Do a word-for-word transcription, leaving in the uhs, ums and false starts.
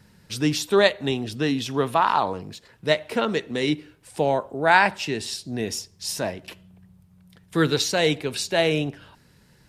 these threatenings, these revilings that come at me for righteousness' sake, for the sake of staying